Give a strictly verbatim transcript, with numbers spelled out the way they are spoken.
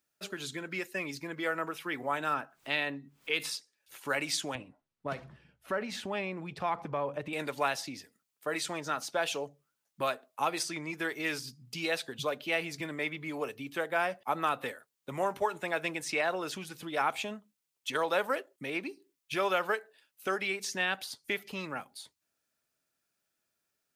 Eskridge is going to be a thing. He's going to be our number three. Why not? And it's Freddie Swain. Like Freddie Swain, we talked about at the end of last season. Freddie Swain's not special, but obviously neither is D. Eskridge. Like, yeah, he's going to maybe be, what, a deep threat guy? I'm not there. The more important thing, I think, in Seattle is who's the three option? Gerald Everett? Maybe. Gerald Everett, thirty-eight snaps, fifteen routes.